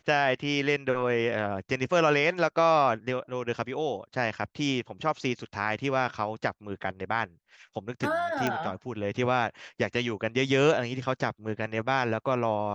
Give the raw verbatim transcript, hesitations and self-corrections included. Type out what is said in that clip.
ใช่ที่เล่นโดยเอ่อเจนนิเฟอร์ลอเรนซ์แล้วก็เลโอโนเดอคาปิโอใช่ครับที่ผมชอบซีนสุดท้ายที่ว่าเขาจับมือกันในบ้านผมนึกถึอ่งที่คุณจอยาพูดเลยที่ว่าอยากจะอยู่กันเยอะๆอะไรอย่างนี้ที่เขาจับมือกันในบ้านแล้วก็รอ